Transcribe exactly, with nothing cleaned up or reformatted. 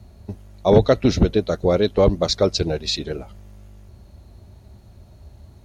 Abokatuz betetako aretoan bazkaltzen ari zirela.